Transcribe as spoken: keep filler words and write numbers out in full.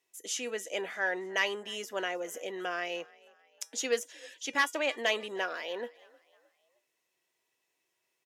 she was in her nineties when I was in my, she was, she passed away at ninety-nine.